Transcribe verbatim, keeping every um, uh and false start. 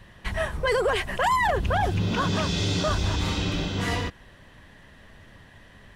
麦哥过来！啊啊啊啊！